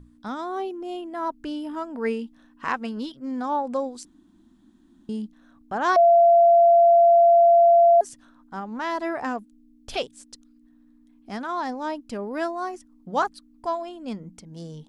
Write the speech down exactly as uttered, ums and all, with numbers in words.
I may not be hungry, having eaten all those, but I it's a matter of taste, and I like to realize what's going into me.